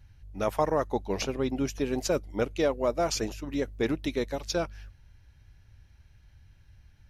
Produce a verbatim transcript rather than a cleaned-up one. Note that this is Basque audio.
Nafarroako kontserba industriarentzat merkeagoa da zainzuriak Perutik ekartzea?